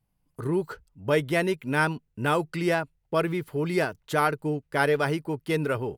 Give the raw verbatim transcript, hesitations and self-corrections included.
रुख वैज्ञानिक नाम नाउक्लिया पर्विफोलिया चाडको कार्यवाहीको केन्द्र हो।